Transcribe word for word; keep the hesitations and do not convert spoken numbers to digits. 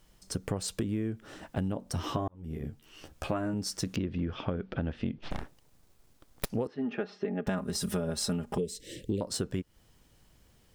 to prosper you and not to harm you, plans to give you hope and a future. What's interesting about this verse, and of course lots of people